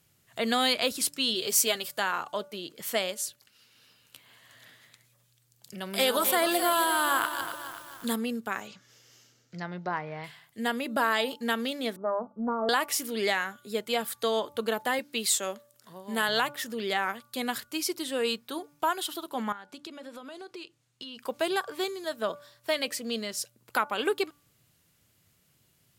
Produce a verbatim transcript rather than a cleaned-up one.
ενώ έχεις πει εσύ ανοιχτά ότι θες. Νομίζω εγώ θα έλεγα να μην πάει. Να μην πάει, ε. Να μην πάει, να μείνει εδώ, να αλλάξει δουλειά, γιατί αυτό τον κρατάει πίσω. Oh. Να αλλάξει δουλειά και να χτίσει τη ζωή του πάνω σε αυτό το κομμάτι, και με δεδομένο ότι η κοπέλα δεν είναι εδώ. Θα είναι έξι μήνες κάπου αλλού και...